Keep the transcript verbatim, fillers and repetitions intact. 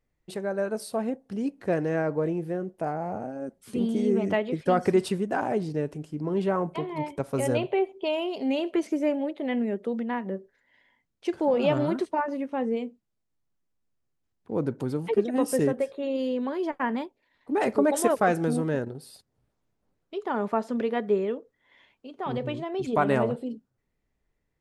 A galera só replica, né? Agora inventar tem Sim, que, inventar é tem que ter uma difícil. criatividade, né? Tem que manjar um pouco do que tá É, eu nem fazendo. pesquei, nem pesquisei muito, né, no YouTube, nada. Tipo, e é muito Caraca. fácil de fazer. Pô, depois eu vou É que, querer a tipo, a pessoa receita. tem que manjar, né? Como é, Tipo, como é que como você eu faz gosto mais ou muito. menos? Então, eu faço um brigadeiro. Então, depende Uhum. da De medida, né? Mas eu panela. fiz.